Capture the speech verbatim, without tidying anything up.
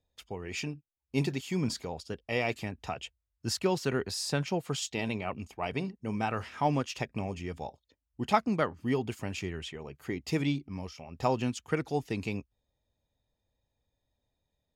exploration into the human skills that A I can't touch, the skills that are essential for standing out and thriving, no matter how much technology evolved. We're talking about real differentiators here, like creativity, emotional intelligence, critical thinking.